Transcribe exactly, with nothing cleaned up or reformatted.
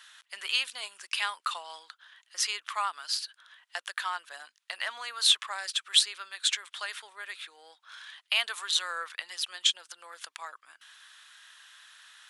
In the evening, the Count called, as he had promised, at the convent, and Emily was surprised to perceive a mixture of playful ridicule and of reserve in his mention of the north apartment.